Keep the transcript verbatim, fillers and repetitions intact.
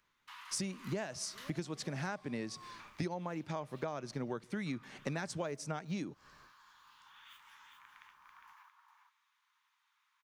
See, yes, because what's going to happen is the almighty powerful God is going to work through you, and that's why it's not you.